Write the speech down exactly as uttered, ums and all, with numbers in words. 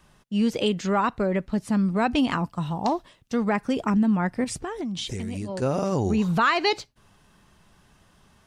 use a dropper to put some rubbing alcohol directly on the marker sponge. There and it you will go. Revive it.